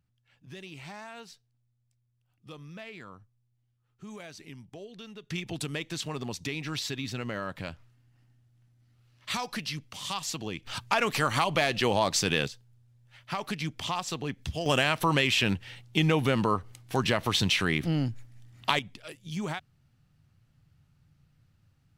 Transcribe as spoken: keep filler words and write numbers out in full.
then he has the mayor who has emboldened the people to make this one of the most dangerous cities in America. How could you possibly, I don't care how bad Joe Hogsett is, how could you possibly pull an affirmation in November for Jefferson Shreve? Mm. I, you have...